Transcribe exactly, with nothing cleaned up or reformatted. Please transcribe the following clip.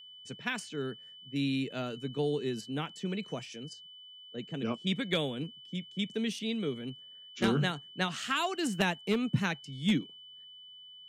As a pastor, the uh, the goal is not too many questions, like kind of yep. keep it going, keep keep the machine moving. Sure. Now, now, now, how does that impact you?